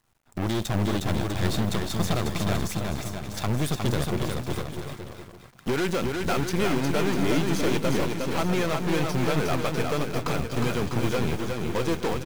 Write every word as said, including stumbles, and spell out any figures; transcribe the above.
우리의 정도를 자기로 대신적 서사라고 비난하는 장규석 기자가 보도했다. 열흘 전 남측의 용단을 예의주시하겠다며 한미연합훈련 중단을 압박했던 북한 김여정 부부장이 어제 또